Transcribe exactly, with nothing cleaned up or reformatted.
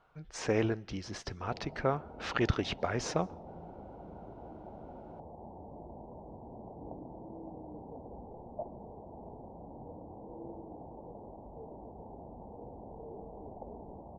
Zählen die Systematiker Friedrich Beißer,